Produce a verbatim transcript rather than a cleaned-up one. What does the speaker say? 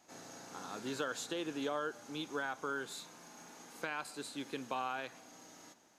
Uh, these are state-of-the-art meat wrappers, fastest you can buy.